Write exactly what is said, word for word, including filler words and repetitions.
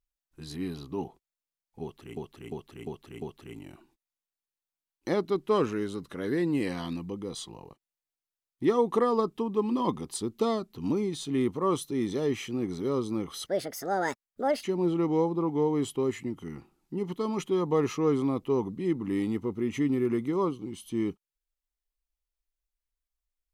звезду утрень, утрень, утрень, утрень, утреннюю. Это тоже из Откровения Иоанна Богослова. Я украл оттуда много цитат, мыслей и просто изящных звездных вспышек слова, больше, чем из любого другого источника. Не потому, что я большой знаток Библии, не по причине религиозности,